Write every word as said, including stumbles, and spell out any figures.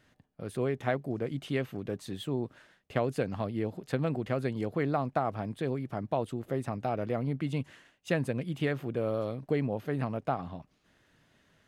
呃所谓台股的 E T F 的指数调整哈，也成分股调整也会让大盘最后一盘爆出非常大的量，因为毕竟现在整个 E T F 的规模非常的大哈。